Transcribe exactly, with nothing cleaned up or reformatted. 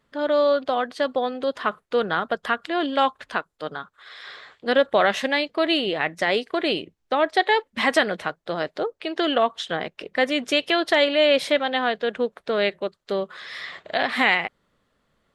ধরো দরজা বন্ধ থাকতো না, বা থাকলেও লকড থাকতো না। ধরো পড়াশোনাই করি আর যাই করি, দরজাটা ভেজানো থাকতো হয়তো, কিন্তু লকড নয়, কাজে যে কেউ চাইলে এসে মানে হয়তো ঢুকতো, এ করতো। আহ, হ্যাঁ।